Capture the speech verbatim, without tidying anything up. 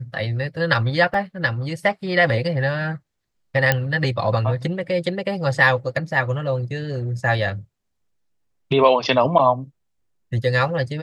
tại nó, nó nằm dưới đất á, nó nằm dưới sát với đáy biển á, thì nó khả năng nó đi bộ bằng Ờ, chính mấy cái chính mấy cái ngôi sao của cánh sao của nó luôn chứ sao giờ. đi bộ trên ống mà không. Thì chân ống là chứ